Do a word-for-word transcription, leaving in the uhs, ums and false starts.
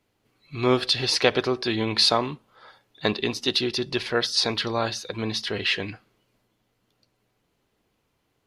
moved his capital to Yeungsam and instituted the first centralized administration.